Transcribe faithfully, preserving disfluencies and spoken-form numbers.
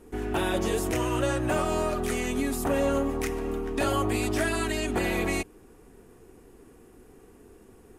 I just wanna know, can you swim? Don't be drowning, baby.